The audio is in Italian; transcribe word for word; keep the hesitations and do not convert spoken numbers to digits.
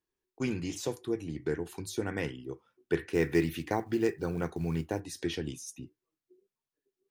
Quindi il software libero funziona meglio perché è verificabile da una comunità di specialisti.